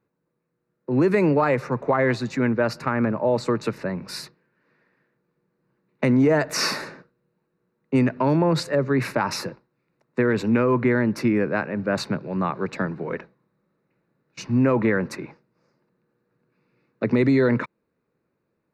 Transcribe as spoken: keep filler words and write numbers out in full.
Living life requires that you invest time in all sorts of things. And yet, in almost every facet, there is no guarantee that that investment will not return void. There's no guarantee. Like maybe you're in